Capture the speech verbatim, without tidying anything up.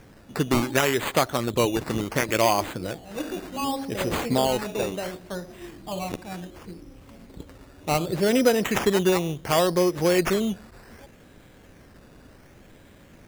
could be, now you're stuck on the boat with them and you can't get off. And that, it's a small space. For a long time at sea. Um, is there anybody interested in doing powerboat voyaging?